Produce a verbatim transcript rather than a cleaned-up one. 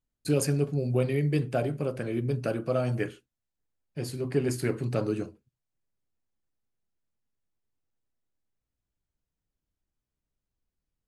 Estoy haciendo como un buen inventario para tener inventario para vender. Eso es lo que le estoy apuntando yo.